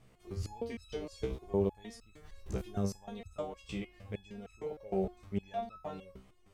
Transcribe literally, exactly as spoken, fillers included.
złotych, z czego z środków europejskich dofinansowanie w całości będzie wynosiło około miliarda. Pani